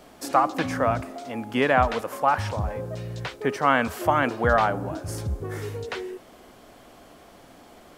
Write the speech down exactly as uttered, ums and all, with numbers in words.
Stop the truck and get out with a flashlight to try and find where I was.